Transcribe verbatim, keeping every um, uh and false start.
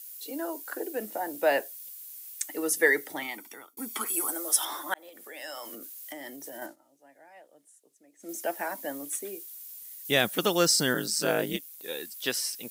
you know, could have been fun, but it was very planned. But they're like, we put you in the most haunted room, and uh, I was like, all right, let's let's make some stuff happen. Let's see. Yeah, for the listeners, uh, you uh, just in